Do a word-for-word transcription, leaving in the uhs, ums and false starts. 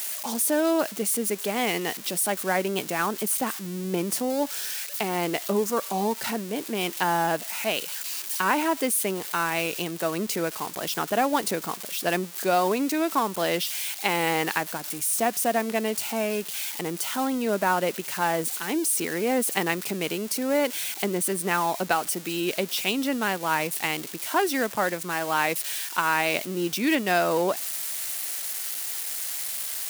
Also, this is, again, just like writing it down, it's that mental and overall commitment of, hey, I have this thing I am going to accomplish, not that I want to accomplish, that I'm going to accomplish, and I've got these steps that I'm going to take, and I'm telling you about it because I'm serious and I'm committing to it, and this is now about to be a change in my life, and because you're a part of my life, I need you to know